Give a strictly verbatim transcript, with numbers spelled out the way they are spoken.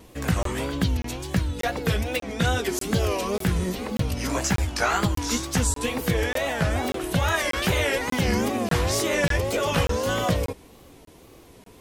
Got the McNuggets love. You went to McDonald's? It just ain't fair. Why can't you share your love?